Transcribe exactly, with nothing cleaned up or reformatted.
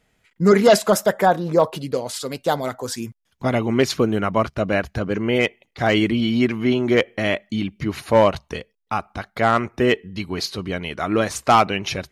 non riesco a staccargli gli occhi di dosso, mettiamola così. Guarda, con me sfondi una porta aperta. Per me Kyrie Irving è il più forte attaccante di questo pianeta, lo è stato in certi